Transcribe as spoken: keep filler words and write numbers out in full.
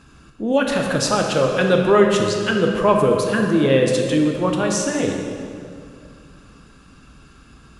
What have casacho and the brooches and the proverbs and the airs to do with what I say?